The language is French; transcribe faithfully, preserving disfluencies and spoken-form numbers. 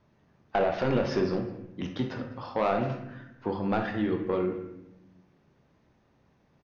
À la fin de la saison, il quitte Roanne pour Mariupol.